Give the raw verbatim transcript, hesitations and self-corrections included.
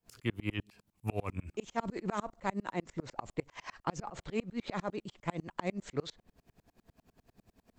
gewählt worden? Ich habe überhaupt keinen Einfluss auf die. Also auf Drehbücher habe ich keinen Einfluss.